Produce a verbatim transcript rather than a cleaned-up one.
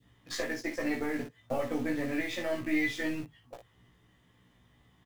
statistics enabled or token generation on creation,